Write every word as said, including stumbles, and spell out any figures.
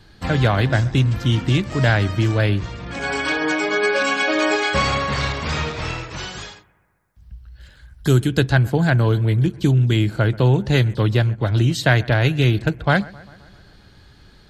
Theo dõi bản tin chi tiết của đài vê o a. Cựu Chủ tịch thành phố Hà Nội Nguyễn Đức Chung bị khởi tố thêm tội danh quản lý sai trái gây thất thoát.